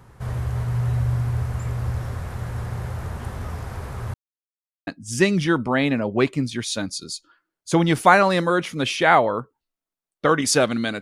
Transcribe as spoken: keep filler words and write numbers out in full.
It zings your brain and awakens your senses. So when you finally emerge from the shower, thirty-seven minutes